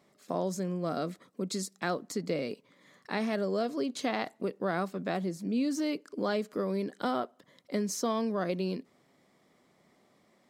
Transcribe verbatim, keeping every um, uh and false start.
falls in love, which is out today. I had a lovely chat with Ralph about his music, life growing up, and songwriting.